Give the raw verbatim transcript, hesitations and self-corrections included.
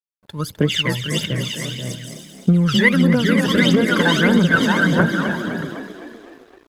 кто воспрещает. Неужели мы должны запрещать горожанам?